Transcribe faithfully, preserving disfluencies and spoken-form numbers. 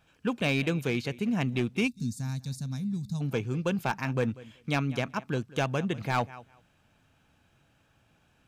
Lúc này đơn vị sẽ tiến hành điều tiết từ xa cho xe máy lưu thông về hướng bến phà An Bình nhằm giảm áp lực cho bến Đình Khao.